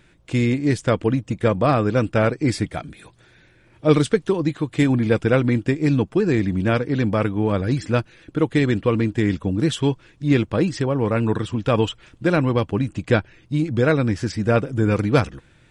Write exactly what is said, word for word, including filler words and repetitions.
que esta política va a adelantar ese cambio. Al respecto, dijo que unilateralmente él no puede eliminar el embargo a la isla, pero que eventualmente el Congreso y el país evaluarán los resultados de la nueva política y verá la necesidad de derribarlo.